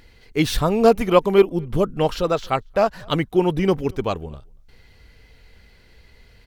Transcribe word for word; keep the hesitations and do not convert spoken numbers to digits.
এই সাংঘাতিক রকমের উদ্ভট নকশাদার শার্টটা আমি কোনোদিনও পরতে পারব না।